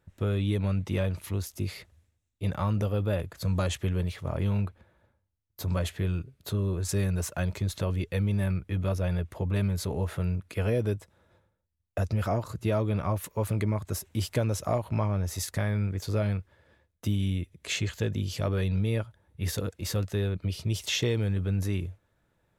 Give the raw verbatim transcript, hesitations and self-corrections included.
für jemanden, die beeinflusst dich in andere Weg. Zum Beispiel, wenn ich war jung, zum Beispiel zu sehen, dass ein Künstler wie Eminem über seine Probleme so offen geredet, hat mich auch die Augen auf, offen gemacht, dass ich kann das auch machen. Es ist kein, wie zu sagen, die Geschichte, die ich habe in mir, ich, so, ich sollte mich nicht schämen über sie.